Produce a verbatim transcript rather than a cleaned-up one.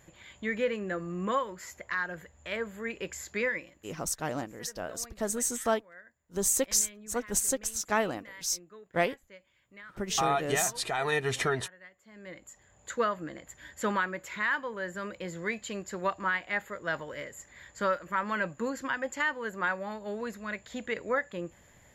You're getting the most out of every experience. How Skylanders does, because this is like the sixth, it's like the sixth Skylanders, right? Pretty sure uh, it is. Yeah, Skylanders turns ten minutes, twelve minutes. So my metabolism is reaching to what my effort level is. So if I want to boost my metabolism, I won't always want to keep it working.